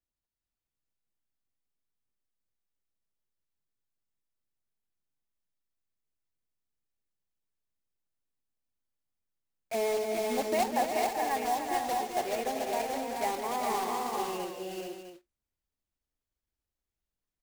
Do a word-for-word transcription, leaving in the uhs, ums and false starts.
Eh, no sé, tal vez en la noche te gustaría ir a un lugar que se llama, eh,